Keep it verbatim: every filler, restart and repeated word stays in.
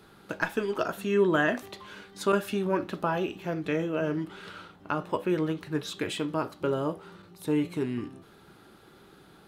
But I think we've got a few left, so if you want to buy it, you can do. Um, I'll put the link in the description box below, so you can